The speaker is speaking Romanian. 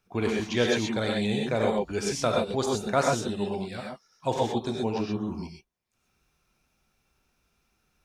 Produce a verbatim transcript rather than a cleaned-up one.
cu refugiații ucraineni care au găsit adăpost în casele din România au făcut în conjurul lumii.